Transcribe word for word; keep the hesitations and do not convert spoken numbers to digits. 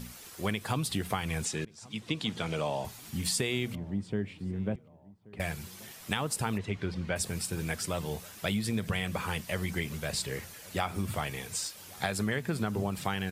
When it comes to your finances, you think you've done it all. You've saved, you've researched, and you invest. Can. Now it's time to take those investments to the next level by using the brand behind every great investor, Yahoo Finance. As America's number one finance